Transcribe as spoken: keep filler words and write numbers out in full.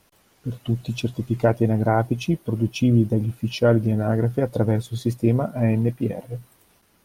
Per tutti i certificati anagrafici producibili dagli ufficiali di anagrafe attraverso il sistema A N P R.